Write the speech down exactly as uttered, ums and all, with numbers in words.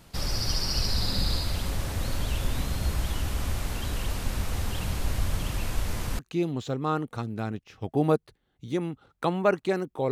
کہِ مُسلمان خاندانٕچ حکوٗمت، یِم کنور کٮ۪ن